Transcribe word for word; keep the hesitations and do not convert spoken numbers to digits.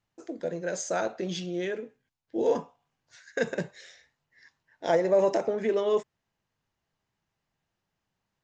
Pô, o cara é engraçado, tem dinheiro, pô. Aí ele vai voltar como vilão. Eu